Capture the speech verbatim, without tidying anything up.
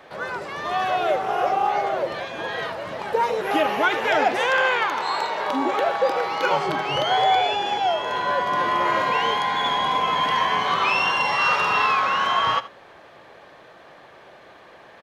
Get him right there. Yeah!